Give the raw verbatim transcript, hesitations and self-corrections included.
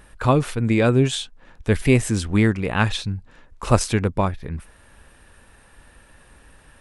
Kauf and the others, their faces weirdly ashen, clustered about in